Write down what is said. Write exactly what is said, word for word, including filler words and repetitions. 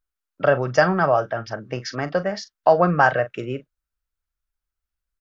Rebutjant una volta als antics mètodes, Owen va readquirir